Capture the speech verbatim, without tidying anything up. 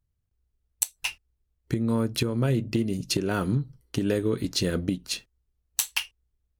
Piŋo jo ma i dini cilam kilego i ceng abic